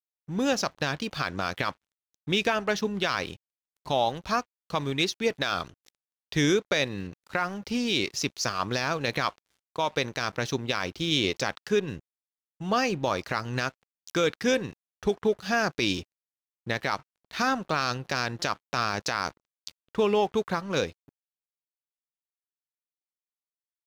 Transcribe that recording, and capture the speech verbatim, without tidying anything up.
เมื่อสัปดาห์ที่ผ่านมาครับมีการประชุมใหญ่ของพรรคคอมมิวนิสต์เวียดนามถือเป็นครั้งที่สิบสามแล้วนะครับก็เป็นการประชุมใหญ่ที่จัดขึ้นไม่บ่อยครั้งนักเกิดขึ้นทุกๆห้าปีนะครับท่ามกลางการจับตาจากทั่วโลกทุกครั้งเลย